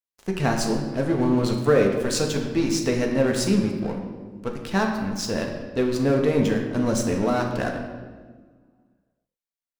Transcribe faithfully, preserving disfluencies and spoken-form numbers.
The castle, everyone was afraid, for such a beast they had never seen before, but the captain said there was no danger unless they laughed at it.